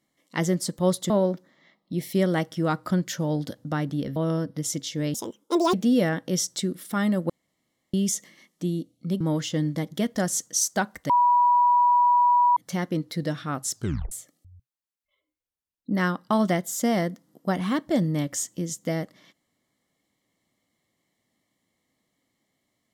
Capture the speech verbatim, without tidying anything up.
as in supposed to control, you feel like you are controlled by the, or the situation. And the idea is to find a way to release the emotion that get us stuck there. Tap into the heart space. Now, all that said, what happened next is that